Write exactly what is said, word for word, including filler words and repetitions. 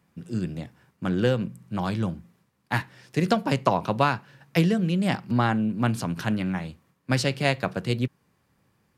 อื่นเนี่ยมันเริ่มน้อยลงอ่ะทีนี้ต้องไปต่อครับว่าไอ้เรื่องนี้เนี่ยมันมันสำคัญยังไงไม่ใช่แค่กับประเทศญี่ปุ่น